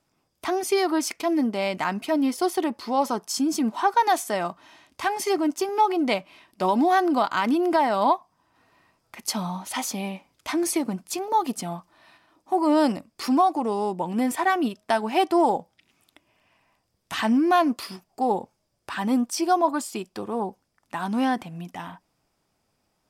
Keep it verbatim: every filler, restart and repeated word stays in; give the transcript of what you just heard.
탕수육을 시켰는데 남편이 소스를 부어서 진심 화가 났어요. 탕수육은 찍먹인데 너무한 거 아닌가요? 그쵸, 사실 탕수육은 찍먹이죠. 혹은 부먹으로 먹는 사람이 있다고 해도 반만 붓고 반은 찍어 먹을 수 있도록 나눠야 됩니다.